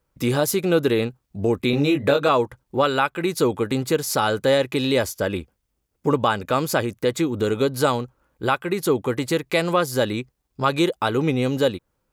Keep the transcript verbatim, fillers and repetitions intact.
इतिहासीक नदरेन बोटींनी डग आउट वा लांकडी चौकटींचेर साल तयार केल्लीं आसतालीं, पूण बांदकाम साहित्याची उदरगत जावन लांकडी चौकटीचेर कॅनव्हास जाली, मागीर आल्युमिनियम जाली.